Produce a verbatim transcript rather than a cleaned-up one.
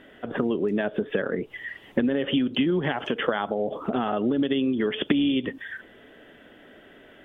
absolutely necessary. And then if you do have to travel, uh, limiting your speed,